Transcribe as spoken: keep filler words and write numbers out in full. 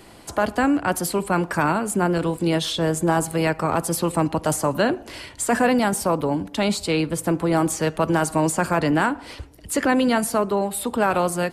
Aspartam, acesulfam K, znany również z nazwy jako acesulfam potasowy, sacharynian sodu, częściej występujący pod nazwą sacharyna, cyklaminian sodu, suklarozę,